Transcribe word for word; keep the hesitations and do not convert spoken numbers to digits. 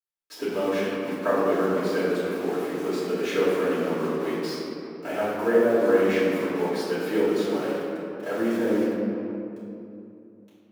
Devotion, you've probably heard me say this before if you've listened to the show for any number of weeks. I have great admiration for books that feel this way. Everything